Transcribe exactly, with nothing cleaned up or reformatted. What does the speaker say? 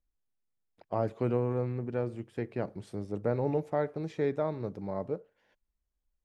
Alkol oranını biraz yüksek yapmışsınızdır. Ben onun farkını şeyde anladım abi.